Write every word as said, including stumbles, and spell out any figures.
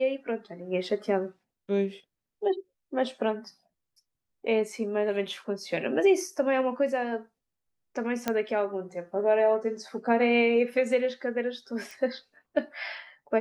E aí pronto, já ninguém é chateado. Pois. Mas, mas pronto. É assim mais ou menos que funciona. Mas isso também é uma coisa também só daqui a algum tempo. Agora ela tem de se focar é em fazer as cadeiras todas.